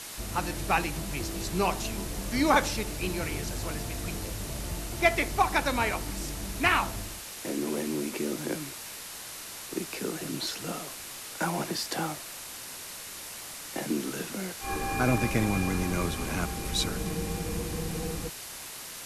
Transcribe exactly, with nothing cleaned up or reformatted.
Have the Dvali do business, not you. Do you have shit in your ears as well as between them? Get the fuck out of my office! Now! And when we kill him, we kill him slow. I want his tongue. And liver. I don't think anyone really knows what happened for certain.